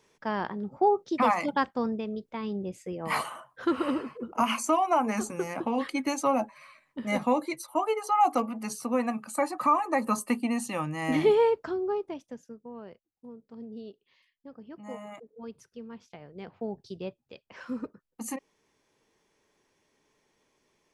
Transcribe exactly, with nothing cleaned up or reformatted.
か、あの、ほうきではい。空飛んでみたいんですよ。あ、そうなんですね。ほうきで空、ね、ほうき、ほうきで空飛ぶってすごい、なんか最初考えた人素敵ですよねね。え、考えた人すごい。本当に。なんかよくね。思いつきましたよね。ほうきでって。